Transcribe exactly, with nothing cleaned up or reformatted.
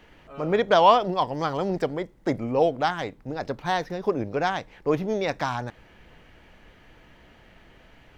มันไม่ได้แปลว่ามึงออกกำลังแล้วมึงจะไม่ติดโรคได้มึงอาจจะแพร่เชื้อให้คนอื่นก็ได้โดยที่ไม่มีอาการ